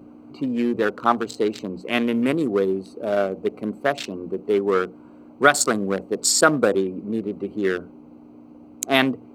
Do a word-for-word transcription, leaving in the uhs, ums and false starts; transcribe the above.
to you their conversations, and in many ways, uh, the confession that they were wrestling with that somebody needed to hear. And